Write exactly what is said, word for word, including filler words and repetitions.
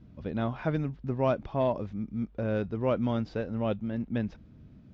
of it. Now, having the, the right part of uh, the right mindset and the right men mentality